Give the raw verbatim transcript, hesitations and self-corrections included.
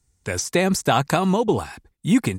The Stamps dot com mobile app. You can